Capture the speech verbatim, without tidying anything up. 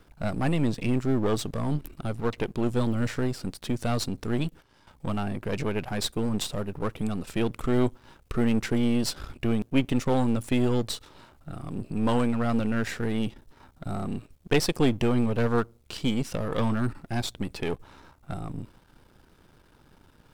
Uh, my name is Andrew Rosenbaum. I've worked at Blueville Nursery since two thousand three, when I graduated high school and started working on the field crew, pruning trees, doing weed control in the fields, um, mowing around the nursery, um, basically doing whatever Keith, our owner, asked me to. Um,